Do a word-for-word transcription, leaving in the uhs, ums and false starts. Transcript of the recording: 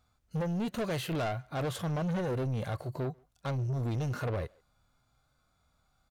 नोंनि थगायसुला आरो सनमान होनो रोङि आखुखौ आं मुगैनो ओंखारबाय।